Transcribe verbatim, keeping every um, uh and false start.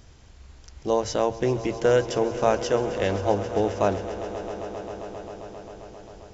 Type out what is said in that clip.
Law Xiaoping Peter, Chong Fa Cheong and Hong Ho Fan.